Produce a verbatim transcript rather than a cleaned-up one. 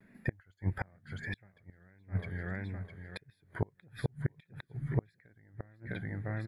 Interesting power, interesting writing your own, writing your own, writing your own, to support the full feature, full voice coding environment, coding environment.